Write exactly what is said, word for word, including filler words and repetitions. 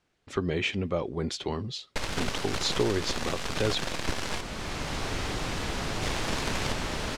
information about windstorms and told stories about the desert.